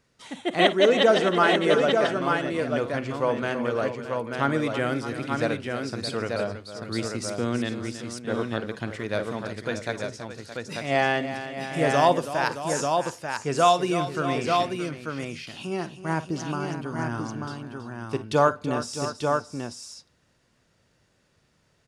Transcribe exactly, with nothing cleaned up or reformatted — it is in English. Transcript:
And it really does remind me of like that remind me of like No Country for Old Men, where like Tommy Lee Jones, I think he's at a, some sort of a greasy spoon in whatever part of the country that film takes place, Texas. And he has all the facts. He has all the facts. He has all the information. all the information. He can't wrap his mind around the darkness, the darkness.